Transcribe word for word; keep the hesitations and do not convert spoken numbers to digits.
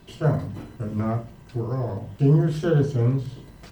some, but not for all. Senior citizens